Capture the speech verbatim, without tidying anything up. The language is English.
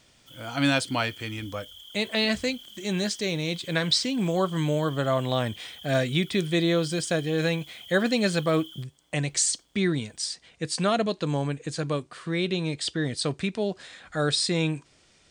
I mean, that's my opinion, but... And, and I think in this day and age, and I'm seeing more and more of it online, uh, YouTube videos, this, that, everything, everything is about an experience. It's not about the moment. It's about creating an experience. So people are seeing